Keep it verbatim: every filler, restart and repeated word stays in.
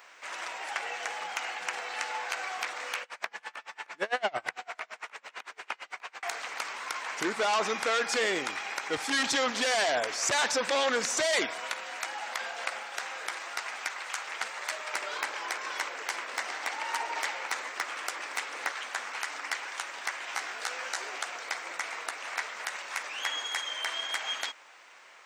Yeah. twenty thirteen, the future of jazz. Saxophone is safe.